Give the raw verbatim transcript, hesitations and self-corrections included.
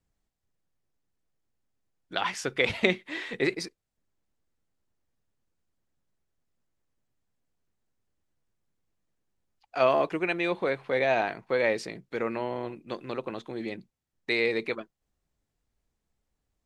No, eso qué. Es- es- oh, creo que un amigo jue- juega, juega ese, pero no, no, no lo conozco muy bien. ¿De, de qué va?